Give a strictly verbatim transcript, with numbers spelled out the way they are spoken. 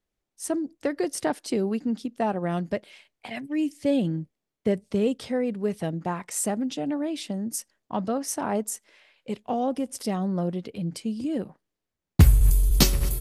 some, they're good stuff too. We can keep that around, but everything that they carried with them back seven generations on both sides, it all gets downloaded into you.